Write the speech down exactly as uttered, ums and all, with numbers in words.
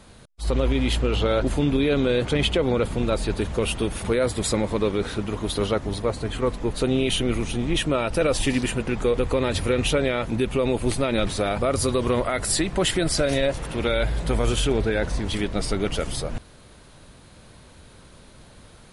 Postanowiliśmy, że ufundujemy częściową refundację tych kosztów pojazdów samochodowych druhów strażaków z własnych środków, co niniejszym już uczyniliśmy, a teraz chcielibyśmy tylko dokonać wręczenia dyplomów uznania za bardzo dobrą akcję i poświęcenie, które towarzyszyło tej akcji dziewiętnastego czerwca.